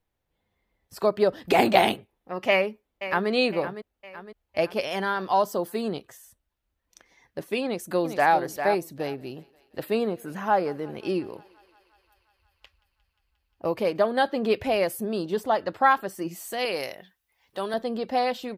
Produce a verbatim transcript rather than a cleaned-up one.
Scorpio, gang, gang. Okay. I'm an eagle. I'm an, I'm an, A K A, and I'm also Phoenix. The Phoenix goes Phoenix to outer goes space, out. baby. The Phoenix is higher than the eagle. Okay, don't nothing get past me. Just like the prophecy said. Don't nothing get past you,